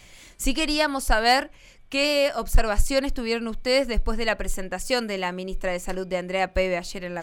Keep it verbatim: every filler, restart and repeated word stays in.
Sí queríamos saber qué observaciones tuvieron ustedes después de la presentación de la ministra de Salud de Andrea Peve ayer en la